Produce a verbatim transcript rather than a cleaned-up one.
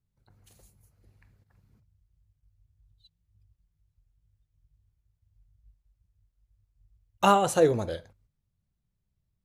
ああ、最後まで。